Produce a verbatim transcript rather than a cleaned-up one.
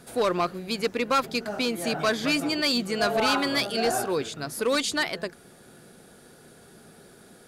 формах в виде прибавки к пенсии пожизненно, единовременно или срочно. Срочно – это